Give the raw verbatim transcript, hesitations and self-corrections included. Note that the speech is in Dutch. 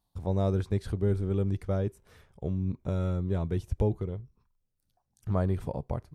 van nou, er is niks gebeurd, we willen hem niet kwijt. Om um, ja, een beetje te pokeren. Maar in ieder geval apart.